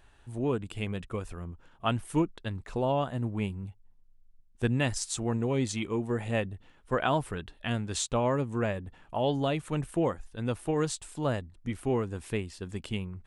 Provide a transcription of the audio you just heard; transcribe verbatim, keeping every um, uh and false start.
Wood came at Guthrum, on foot and claw and wing. The nests were noisy overhead, for Alfred and the Star of Red, all life went forth, and the forest fled before the face of the king.